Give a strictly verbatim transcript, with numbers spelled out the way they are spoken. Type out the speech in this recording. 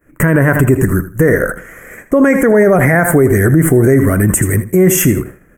kind of have to get the group there. They'll make their way about halfway there before they run into an issue.